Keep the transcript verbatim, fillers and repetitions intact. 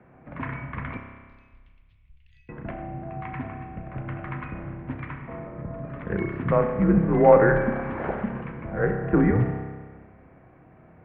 It will stop you into the water. Alright, kill you.